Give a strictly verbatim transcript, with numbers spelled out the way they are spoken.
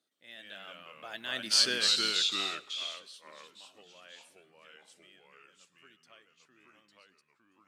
And, and um, uh, by ninety-six, ninety-six I, I, I, I was my whole life, full life, full life, in a pretty tight crew.